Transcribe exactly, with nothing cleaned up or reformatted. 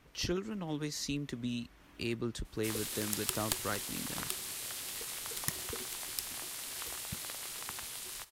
Children always seem to be able to play with them without frightening them.